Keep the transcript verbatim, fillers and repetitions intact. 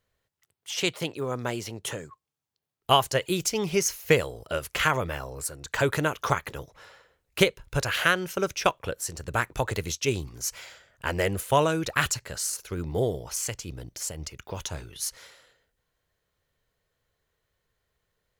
She'd think you were amazing too. After eating his fill of caramels and coconut cracknel, Kip put a handful of chocolates into the back pocket of his jeans and then followed Atticus through more sediment-scented grottos.